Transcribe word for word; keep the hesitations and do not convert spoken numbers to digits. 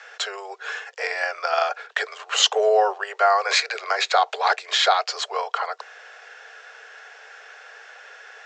too, and uh, can score, rebound, and she did a nice job blocking shots as well, kind of